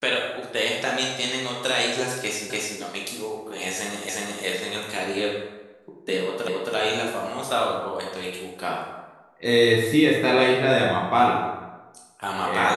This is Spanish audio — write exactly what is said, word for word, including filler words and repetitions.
Pero ustedes también tienen otra isla que, si- que si no me equivoco, es en, es en, es en el Caribe, de otra, otra isla famosa o, o estoy equivocado. Eh, sí, está la isla de Amapalo. Eh, Amapá.